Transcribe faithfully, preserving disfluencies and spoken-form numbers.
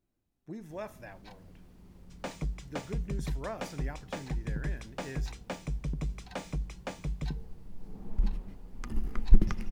We've left that world. The good news for us and the opportunity therein is